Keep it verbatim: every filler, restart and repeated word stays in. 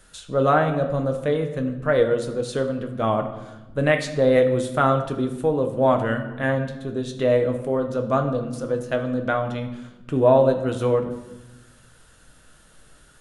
Relying upon the faith and prayers of the servant of God, the next day it was found to be full of water, and to this day affords abundance of its heavenly bounty to all that resort